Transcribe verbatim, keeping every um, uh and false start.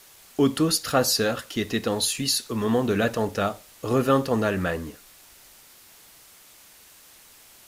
Otto Strasser, qui était en Suisse au moment de l'attentat, revint en Allemagne.